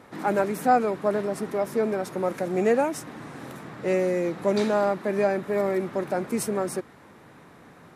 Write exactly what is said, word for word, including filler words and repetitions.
Analizado cuál es la situación de las comarcas mineras, eh, con una pérdida de empleo importantísima.